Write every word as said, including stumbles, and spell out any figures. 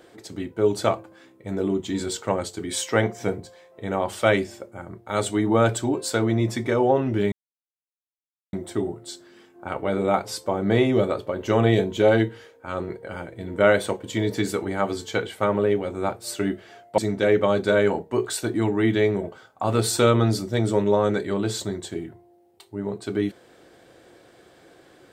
to be built up in the Lord Jesus Christ, to be strengthened in our faith um, as we were taught, so we need to go on being taught. Uh, whether that's by me, whether that's by Johnny and Joe, um, uh, in various opportunities that we have as a church family, whether that's through day by day, or books that you're reading, or other sermons and things online that you're listening to. We want to be